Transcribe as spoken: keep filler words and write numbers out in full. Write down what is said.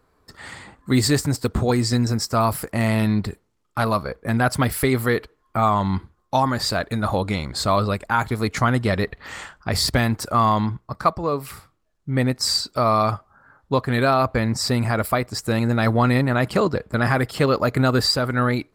resistance to poisons and stuff, and I love it. And that's my favorite um, armor set in the whole game. So I was like actively trying to get it. I spent um, a couple of minutes uh, looking it up and seeing how to fight this thing, and then I went in and I killed it. Then I had to kill it like another seven or eight